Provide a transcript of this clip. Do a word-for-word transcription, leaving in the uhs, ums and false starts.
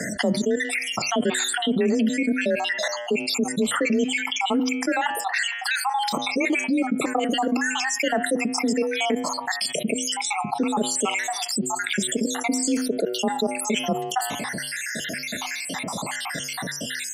papier, avec de légumes, des fruits de légumes, les légumes permettent d'augmenter la productivité réelle.